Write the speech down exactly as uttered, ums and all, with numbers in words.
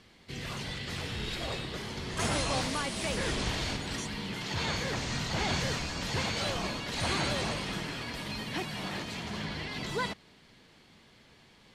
On my face.